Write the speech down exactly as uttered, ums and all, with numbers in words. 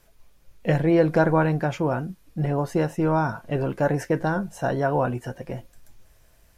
Herri elkargoaren kasuan, negoziazioa edo elkarrizketa zailagoa litzateke.